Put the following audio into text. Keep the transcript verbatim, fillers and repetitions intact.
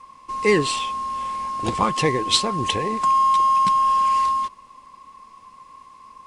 is, and if I take it to seventy,